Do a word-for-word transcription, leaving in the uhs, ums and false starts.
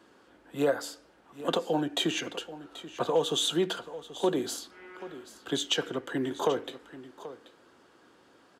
Yes, not only t-shirt, but also sweater, hoodies. Please check the printing quality.